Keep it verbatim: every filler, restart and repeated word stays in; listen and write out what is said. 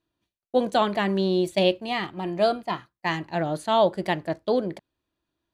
วงจรการมีเซ็กส์เนี่ยมันเริ่มจากการ arousal คือการกระตุ้น